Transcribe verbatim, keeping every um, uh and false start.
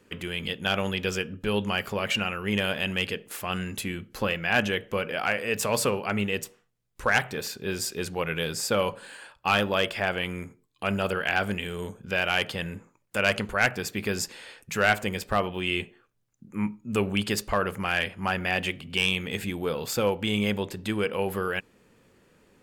doing it. Not only does it build my collection on Arena and make it fun to play Magic, but I, it's also, I mean, it's practice is is what it is. So I like having another avenue that I can that I can practice, because drafting is probably the weakest part of my my Magic game, if you will. So being able to do it over and